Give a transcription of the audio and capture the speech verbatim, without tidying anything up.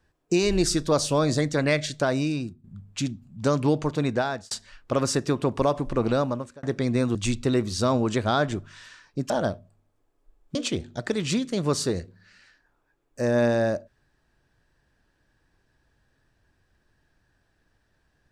N situações, a internet está aí te dando oportunidades para você ter o teu próprio programa, não ficar dependendo de televisão ou de rádio. Então, cara, gente, acredita em você. É...